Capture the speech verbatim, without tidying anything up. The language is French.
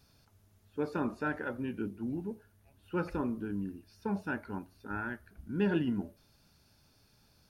soixante-cinq avenue de Douvres, soixante-deux mille cent cinquante-cinq Merlimont